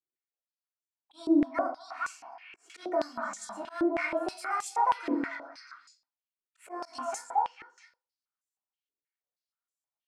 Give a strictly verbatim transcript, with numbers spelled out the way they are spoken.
意味の好きが一番大切な人だから。そうでしょ？